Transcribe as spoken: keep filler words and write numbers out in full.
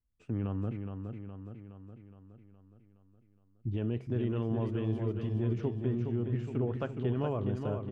Yunanlar, Yunanlar, Yunanlar, Yunanlar, Yunanlar, Yunanlar, Yunanlar, Yunanlar. Yemekleri inanılmaz benziyor, dilleri çok benziyor. Bir sürü ortak kelime var mesela.